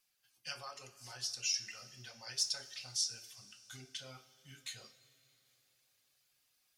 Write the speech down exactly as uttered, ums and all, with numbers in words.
Er war dort Meisterschüler in der Meisterklasse von Günther Uecker.